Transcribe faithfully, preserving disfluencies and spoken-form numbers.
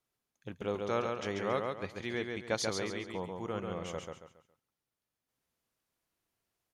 El productor J-Rock describe Picasso Baby como puro en Nueva York.